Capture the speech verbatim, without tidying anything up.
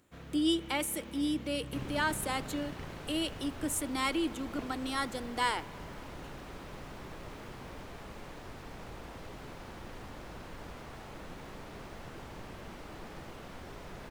T S ई दे इतिहासै च एह् इक सनैह्‌री जुग मन्नेआ जंदा ऐ।